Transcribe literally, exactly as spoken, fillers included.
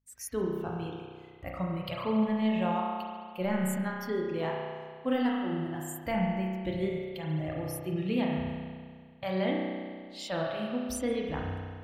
storfamilj där kommunikationen är rak, gränserna tydliga och relationerna ständigt berikande och stimulerande. Eller kör det ihop sig ibland?